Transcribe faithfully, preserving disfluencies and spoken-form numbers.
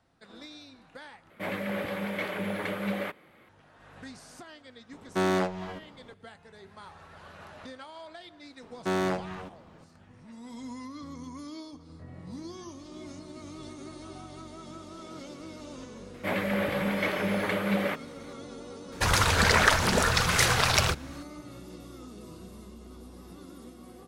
Lean back. Be singing and you can see the ring in the back of their mouth. Then all they needed was balls. Ooh, ooh.